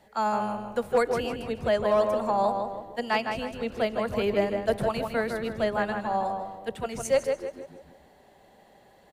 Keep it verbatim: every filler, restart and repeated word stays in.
Um, the fourteenth, we play Laurelton Hall. The nineteenth, we play North Haven. The twenty-first, we play Lyman Hall. The twenty-sixth,